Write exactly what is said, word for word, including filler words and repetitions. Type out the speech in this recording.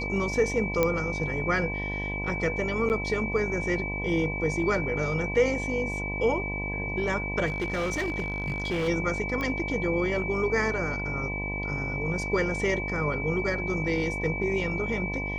no sé si en todos lados será igual. Acá tenemos la opción pues de hacer eh, pues igual, ¿verdad? Una tesis o la práctica docente, que es básicamente que yo voy a algún lugar, a, a, a una escuela cerca o algún lugar donde estén pidiendo gente